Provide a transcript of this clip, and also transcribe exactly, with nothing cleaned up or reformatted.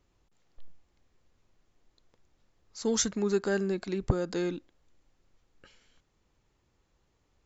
слушать музыкальные клипы адель